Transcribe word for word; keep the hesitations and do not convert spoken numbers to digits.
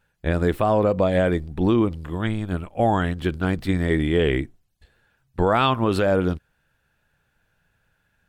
and they followed up by adding blue and green and orange in nineteen eighty-eight. Brown was added in